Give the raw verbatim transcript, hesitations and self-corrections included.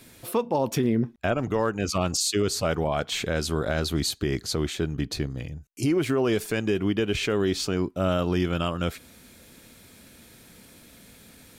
football team. Adam Gordon is on suicide watch as we're as we speak, so we shouldn't be too mean. He was really offended. We did a show recently, uh, Levin. I don't know if